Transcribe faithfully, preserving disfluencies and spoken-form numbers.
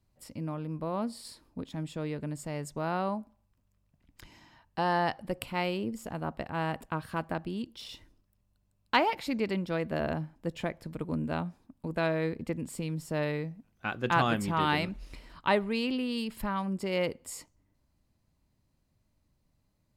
in Olympos, which I'm sure you're going to say as well. Uh, the caves at, at Achata Beach. I actually did enjoy the, the trek to Burgunda, although it didn't seem so at the time. At the time. You didn't. I really found it